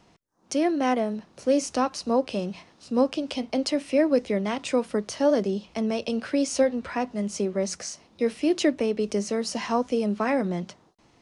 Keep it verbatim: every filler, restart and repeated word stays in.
Dear madam, please stop smoking. Smoking can interfere with your natural fertility and may increase certain pregnancy risks. Your future baby deserves a healthy environment.